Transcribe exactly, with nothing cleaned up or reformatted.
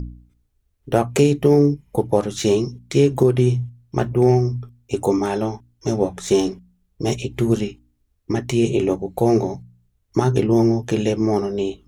Dok ki tung kupoto ceng tye godi madwong i kumalo me wok ceng me Ituri ma tye i lobo Congo ma kilwongo ki leb munu ni